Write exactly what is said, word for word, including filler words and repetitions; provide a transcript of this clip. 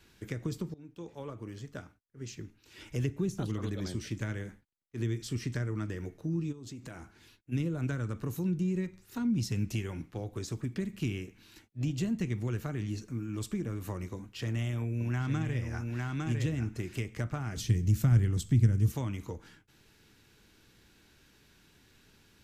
perché a questo punto ho la curiosità, capisci? Ed è questo quello che deve suscitare, che deve suscitare una demo, curiosità nell'andare ad approfondire. Fammi sentire un po' questo qui, perché di gente che vuole fare gli, lo speaker radiofonico ce n'è una ce marea, n'è una marea di gente che è capace di fare lo speaker radiofonico